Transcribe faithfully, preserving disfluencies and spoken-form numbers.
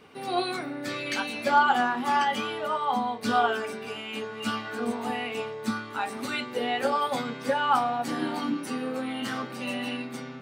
I thought I had it all, but I gave it away. I quit that old job and I'm doing okay.